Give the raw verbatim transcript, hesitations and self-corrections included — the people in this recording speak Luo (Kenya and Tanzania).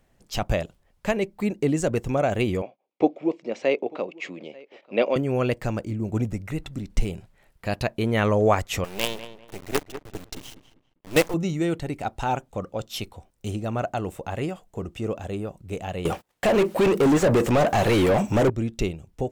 Chapel. Kane Queen Elizabeth mar ariyo pok Ruoth Nyasaye okawo chunye, ne onyuole kama iluongo ni The Great Britain, kata inyalo wacho ni The Great British. Ne odhi yweyo tarik apar kod ochiko e higa mar alufu ariyo kod piero ariyo gi ariyo. Kane Queen Elizabeth mar ariyo mar Britain pok